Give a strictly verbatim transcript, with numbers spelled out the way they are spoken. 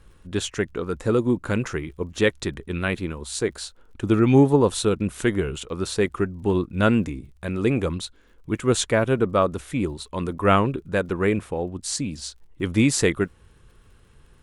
district of the Telugu country objected in nineteen oh six to the removal of certain figures of the sacred bull Nandi and lingams which were scattered about the fields on the ground that the rainfall would cease if these sacred